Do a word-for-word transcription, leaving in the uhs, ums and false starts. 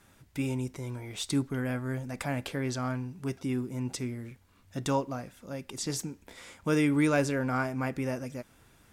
be anything or you're stupid or whatever, that kind of carries on with you into your adult life. Like, it's just, whether you realize it or not, it might be that, like, that